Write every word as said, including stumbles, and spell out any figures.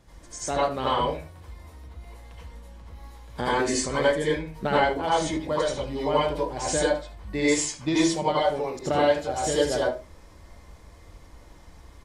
Start now. And it's connecting. Now I will ask you a question. You want to accept this, this mobile phone is trying to access that